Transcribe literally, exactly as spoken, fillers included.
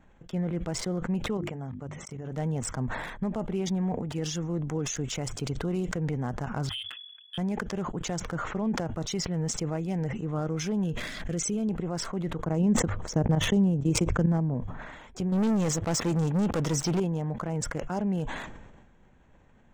Кинули поселок Метелкино под Северодонецком, но по-прежнему удерживают большую часть территории комбината «Азов». На некоторых участках фронта по численности военных и вооружений россияне превосходят украинцев в соотношении десять к одному. Тем не менее, за последние дни подразделениям украинской армии